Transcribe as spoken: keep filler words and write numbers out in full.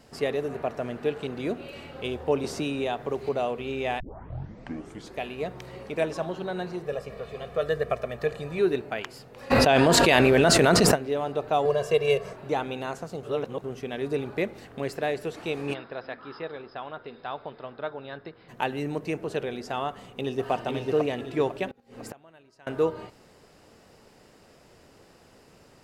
Áreas del departamento del Quindío, eh, policía, procuraduría, fiscalía, y realizamos un análisis de la situación actual del departamento del Quindío y del país. Sabemos que a nivel nacional se están llevando a cabo una serie de amenazas, incluso a los funcionarios del I N P E. Muestra de esto es que mientras aquí se realizaba un atentado contra un dragoneante, al mismo tiempo se realizaba en el departamento de Antioquia. Estamos analizando